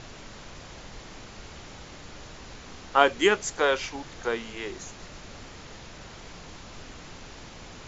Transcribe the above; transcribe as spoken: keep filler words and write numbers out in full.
А детская шутка есть.